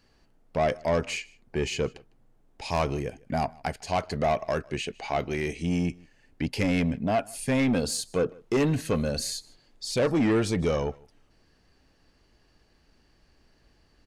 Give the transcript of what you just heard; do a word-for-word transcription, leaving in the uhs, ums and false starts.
by Archbishop Paglia. Now, I've talked about Archbishop Paglia. He became not famous, but infamous several years ago